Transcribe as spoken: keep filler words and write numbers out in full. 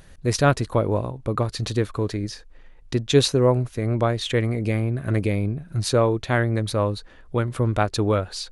They started quite well, but got into difficulties, did just the wrong thing by straining again and again, and so, tiring themselves, went from bad to worse.